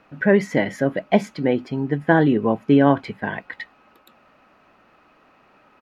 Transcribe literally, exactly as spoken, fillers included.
a process of estimating the value of the artifact.